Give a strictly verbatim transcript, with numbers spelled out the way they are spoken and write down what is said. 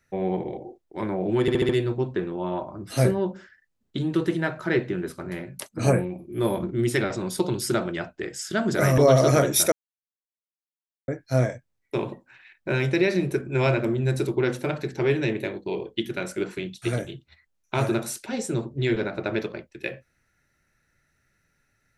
おあの思い出に残ってるのは、普はい。通のインド的なカレーっていうんですかね、あはい。の、の店がその外のスラムにあって、スラムじゃない、あ本当に人があ、はい。下、食べてた。はい。そう。あのイタリア人はなんかみんなちょっとこれは汚くて食べれないみたいなことを言ってたんですけど、雰囲気的はい。に。あとなんはい。かスパイスの匂いがなんかダメとか言ってて。